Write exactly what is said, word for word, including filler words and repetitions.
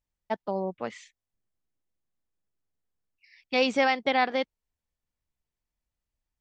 a todo, pues. Y ahí se va a enterar de,